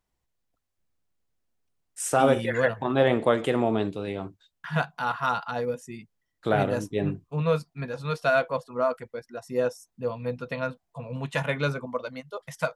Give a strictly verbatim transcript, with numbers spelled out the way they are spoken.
Sabe qué Y bueno, responder en cualquier momento, digamos. ajá, algo así. Claro, Mientras entiendo. uno, mientras uno está acostumbrado a que pues las I As de momento tengan como muchas reglas de comportamiento, esta